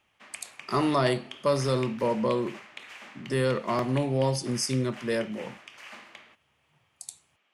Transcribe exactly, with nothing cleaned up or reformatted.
Unlike Puzzle Bobble, there are no walls in single player mode.